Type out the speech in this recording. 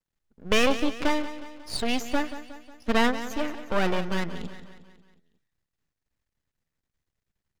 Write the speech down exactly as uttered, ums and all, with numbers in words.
Bélgica, Suiza, Francia o Alemania.